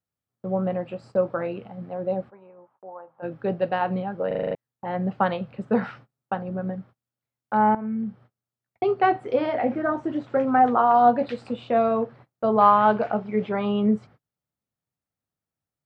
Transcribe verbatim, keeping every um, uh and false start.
the women are just so great, and they're there for you for the good, the bad, and the ugly, and the funny, because they're funny women. Um, I think that's it. I did also just bring my log just to show the log of your drains.